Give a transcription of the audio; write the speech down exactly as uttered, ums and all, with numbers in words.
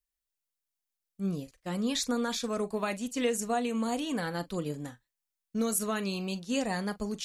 Нет, конечно, нашего руководителя звали Марина Анатольевна, но звание Мегеры она получила